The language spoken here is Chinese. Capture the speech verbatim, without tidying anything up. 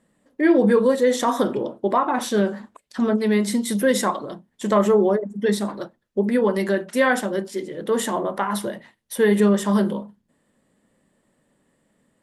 因为我比我哥哥姐姐小很多，我爸爸是他们那边亲戚最小的，就导致我也是最小的。我比我那个第二小的姐姐都小了八岁，所以就小很多。